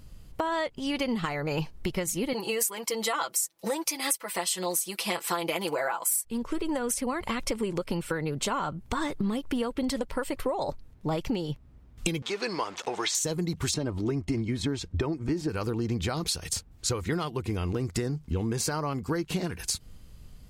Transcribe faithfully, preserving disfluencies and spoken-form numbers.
But you didn't hire me because you didn't use LinkedIn Jobs. LinkedIn has professionals you can't find anywhere else, including those who aren't actively looking for a new job, but might be open to the perfect role, like me. In a given month, over seventy percent of LinkedIn users don't visit other leading job sites. So if you're not looking on LinkedIn, you'll miss out on great candidates